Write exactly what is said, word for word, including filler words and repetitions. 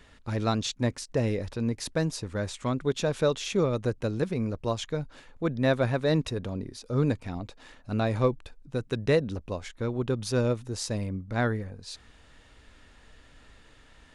I lunched next day at an expensive restaurant which I felt sure that the living Laploshka would never have entered on his own account, and I hoped that the dead Laploshka would observe the same barriers.